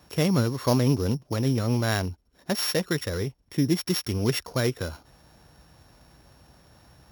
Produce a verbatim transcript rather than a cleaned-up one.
came over from England when a young man, as secretary to this distinguished Quaker.